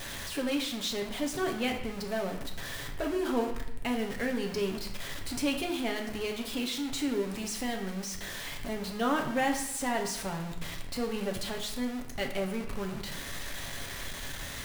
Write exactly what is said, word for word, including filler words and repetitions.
This relationship has not yet been developed, but we hope, at an early date, to take in hand the education too of these families, and not rest satisfied till we have touched them at every point.